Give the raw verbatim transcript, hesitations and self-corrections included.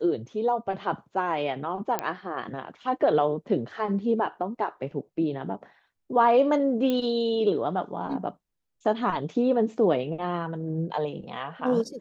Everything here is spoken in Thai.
อื่นที่เราประทับใจอ่ะนอกจากอาหารอ่ะถ้าเกิดเราถึงขั้นที่แบบต้องกลับไปทุกปีนะแบบไว้มันดีหรือว่าแบบว่าแบบสถานที่มันสวยงามมันอะไรอย่างเงี้ยค่ะรู้สึก